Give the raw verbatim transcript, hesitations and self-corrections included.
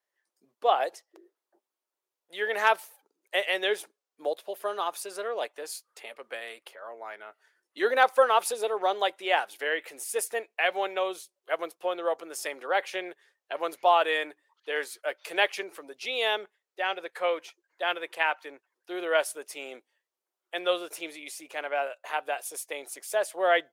But you're going to have, and, and there's multiple front offices that are like this, Tampa Bay, Carolina. You're going to have front offices that are run like the Avs, very consistent. Everyone knows, everyone's pulling the rope in the same direction. Everyone's bought in. There's a connection from the G M down to the coach, down to the captain, through the rest of the team. And those are the teams that you see kind of have that sustained success, where I